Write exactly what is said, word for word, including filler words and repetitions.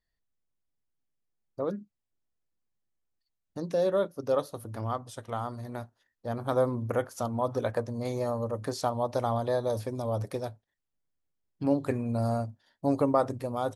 طب انت انت ايه رأيك في الدراسة في الجامعات بشكل عام هنا؟ يعني احنا دايما بنركز على المواد الأكاديمية وما بنركزش على المواد العملية اللي هتفيدنا بعد كده. ممكن آه، ممكن بعد الجامعات